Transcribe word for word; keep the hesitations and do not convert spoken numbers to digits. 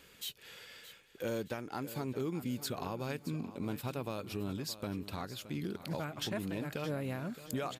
Äh, dann anfangen irgendwie zu arbeiten. Mein Vater war Journalist beim Tagesspiegel, auch war Chefredakteur, ja. Ja,